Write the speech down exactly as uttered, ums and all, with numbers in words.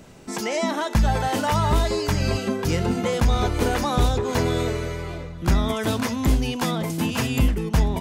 സ്നേഹക്കടലായി നീ എന്റെ മാത്രമാകുമോ നാണം നീ മാറ്റിയിടുമോ